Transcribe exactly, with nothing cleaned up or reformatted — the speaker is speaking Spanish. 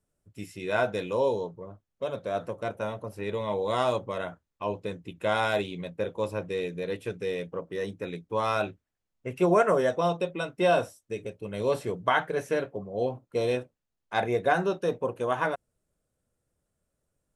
autenticidad del logo, pues. Bueno, te va a tocar también conseguir un abogado para autenticar y meter cosas de derechos de propiedad intelectual. Es que bueno, ya cuando te planteas de que tu negocio va a crecer como vos querés, arriesgándote porque vas a